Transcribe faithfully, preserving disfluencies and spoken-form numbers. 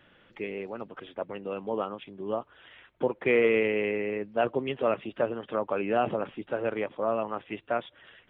que bueno, pues que se está poniendo de moda, ¿no? Sin duda, porque dar comienzo a las fiestas de nuestra localidad, a las fiestas de Ría Forada, unas fiestas